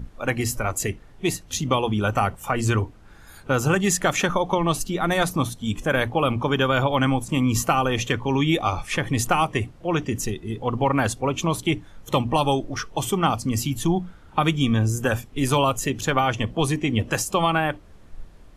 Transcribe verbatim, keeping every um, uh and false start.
registraci, viz příbalový leták Pfizeru. Z hlediska všech okolností a nejasností, které kolem covidového onemocnění stále ještě kolují a všechny státy, politici i odborné společnosti v tom plavou už osmnáct měsíců a vidím zde v izolaci převážně pozitivně testované,